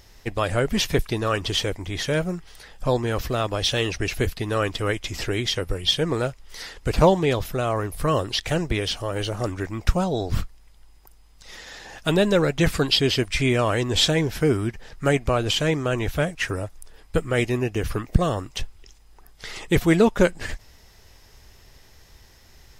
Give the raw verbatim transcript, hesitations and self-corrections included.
by Hovis fifty-nine to seventy-seven, wholemeal flour by Sainsbury's fifty-nine to eighty-three, so very similar, but wholemeal flour in France can be as high as one hundred twelve. And then there are differences of G I in the same food made by the same manufacturer but made in a different plant. If we look at